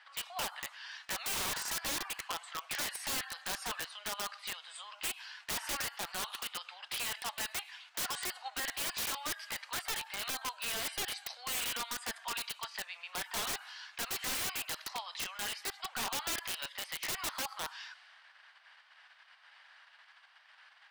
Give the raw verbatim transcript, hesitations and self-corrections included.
სიყვარული და მე არსად არ მითქვამს რომ ჩვენ საერთოდ დასავლეთს უნდა ვაქციოთ ზურგი დასავლეთთან დავწყვიტოთ ურთიერთობები და რუსეთს გუბერნიას შეუერთდეთ ეს არის დემაგოგია ეს არის ტყუილი რომელსაც პოლიტიკოსები მიმართავენ და მე ძალიან მინდა გთხოვოთ ჟურნალისტებს ნუ გავამარტივებთ ესე ჩვენმა ხალხმა